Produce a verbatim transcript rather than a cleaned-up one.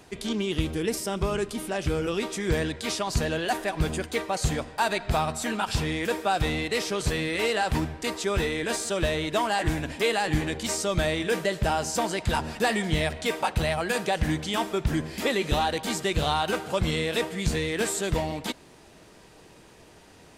Qui m'irrite, les symboles qui flageolent, le rituel qui chancelle, la fermeture qui est pas sûre, avec par-dessus le marché, le pavé des chaussées, et la voûte étiolée, le soleil dans la lune, et la lune qui sommeille, le delta sans éclat, la lumière qui est pas claire, le gadelu qui en peut plus, et les grades qui se dégradent, le premier épuisé, le second qui...